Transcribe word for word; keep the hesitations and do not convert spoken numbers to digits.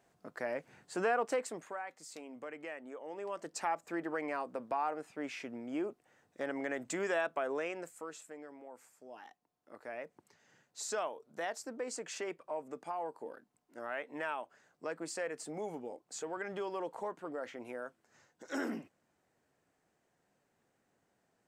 Okay, so that'll take some practicing, but again, you only want the top three to ring out. The bottom three should mute, and I'm going to do that by laying the first finger more flat. Okay, so that's the basic shape of the power chord. All right, now, like we said, it's movable, so we're going to do a little chord progression here.